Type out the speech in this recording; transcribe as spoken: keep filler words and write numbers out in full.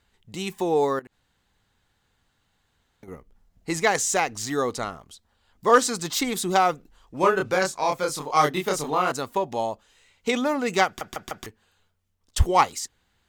Dee Ford, he's got sacked zero times. Versus the Chiefs, who have one of the best offensive or defensive lines in football, he literally got twice.